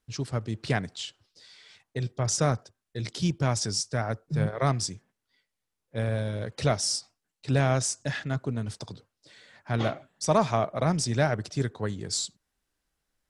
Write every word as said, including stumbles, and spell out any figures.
نشوفها ببيانيتش. الباسات الكي باسز تاعت رامزي آه كلاس كلاس احنا كنا نفتقده. هلا بصراحه رامزي لاعب كتير كويس